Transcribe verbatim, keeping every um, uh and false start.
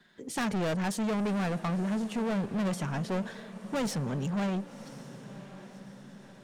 萨提尔他是用另外一个方式，他是去问那个小孩说，为什么你会